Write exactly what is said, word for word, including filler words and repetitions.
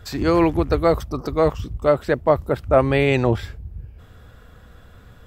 Joulukuuta kaksituhattakaksikymmentäkaksi ja pakkasta miinus.